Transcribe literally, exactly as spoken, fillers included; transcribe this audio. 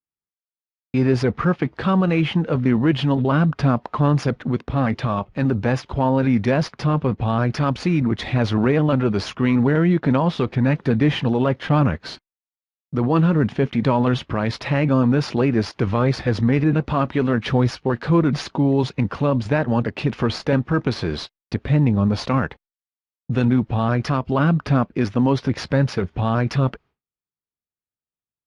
It is a perfect combination of the original laptop concept with PiTop and the best quality desktop of PiTop Seed, which has a rail under the screen where you can also connect additional electronics. The one hundred fifty dollars price tag on this latest device has made it a popular choice for coded schools and clubs that want a kit for STEM purposes, depending on the start. The new PiTop laptop is the most expensive PiTop